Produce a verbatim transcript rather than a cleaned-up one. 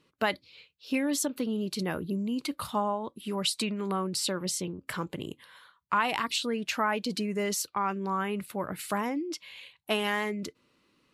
But here is something you need to know. You need to call your student loan servicing company. I actually tried to do this online for a friend, and